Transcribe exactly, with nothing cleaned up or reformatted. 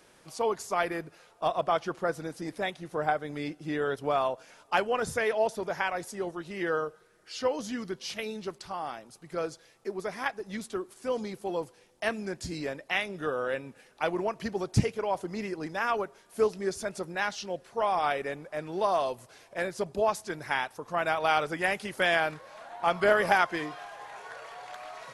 I'm so excited uh, about your presidency. Thank you for having me here as well. I want to say also the hat I see over here shows you the change of times, because it was a hat that used to fill me full of enmity and anger, and I would want people to take it off immediately. Now it fills me a sense of national pride and, and love, and it's a Boston hat, for crying out loud. As a Yankee fan, I'm very happy.